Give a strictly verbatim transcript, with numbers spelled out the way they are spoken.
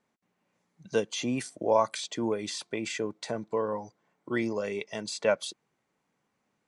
The Chief walks to a spatio-temporal relay and steps in.